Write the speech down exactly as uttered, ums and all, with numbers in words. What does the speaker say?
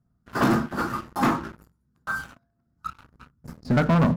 ସେଟା କଣ?